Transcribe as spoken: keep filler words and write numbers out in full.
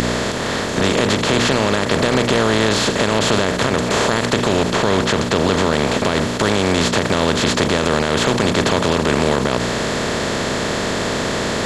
the educational and academic areas, and also that kind of practical approach of delivering by bringing these technologies together. And I was hoping you could talk a little bit more about